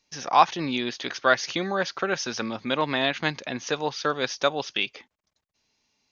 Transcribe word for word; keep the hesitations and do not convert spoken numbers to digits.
This is often used to express humorous criticism of middle management and civil service doublespeak.